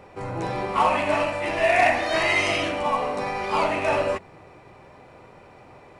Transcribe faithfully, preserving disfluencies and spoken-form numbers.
Holy Ghost in there!